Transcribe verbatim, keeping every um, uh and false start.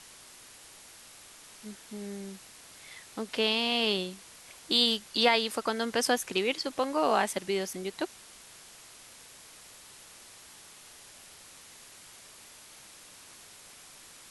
Ujú. Ok. ¿Y, y ahí fue cuando empezó a escribir, supongo, o a hacer videos en YouTube?